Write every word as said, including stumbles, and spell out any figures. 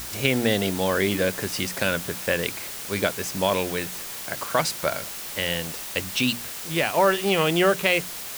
him anymore either, because he's kind of pathetic. We got this model with a crossbow and a Jeep. Yeah, or, you know, in your case,